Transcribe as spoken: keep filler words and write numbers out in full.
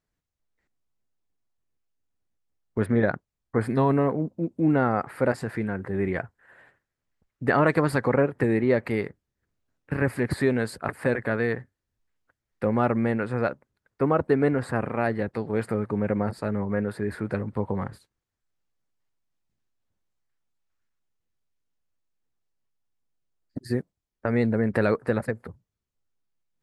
Pues mira, pues no, no, un- un- una frase final te diría. De ahora que vas a correr, te diría que reflexiones acerca de tomar menos, o sea, tomarte menos a raya todo esto de comer más sano o menos y disfrutar un poco más. Sí, sí. También, también te la, te la acepto.